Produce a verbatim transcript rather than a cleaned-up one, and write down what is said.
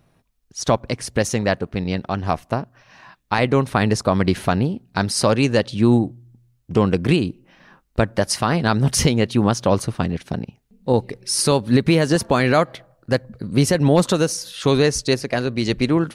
stop expressing that opinion on Hafta. I don't find his comedy funny. I'm sorry that you don't agree, but that's fine. I'm not saying that you must also find it funny. Okay, so Lippy has just pointed out that we said most of the showbiz states are cancelled, B J P ruled.